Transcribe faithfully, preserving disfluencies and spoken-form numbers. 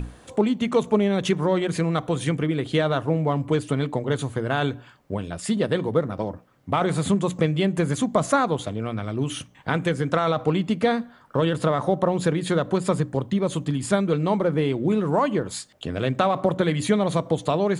Políticos ponían a Chip Rogers en una posición privilegiada rumbo a un puesto en el Congreso Federal o en la silla del gobernador. Varios asuntos pendientes de su pasado salieron a la luz. Antes de entrar a la política, Rogers trabajó para un servicio de apuestas deportivas utilizando el nombre de Will Rogers, quien alentaba por televisión a los apostadores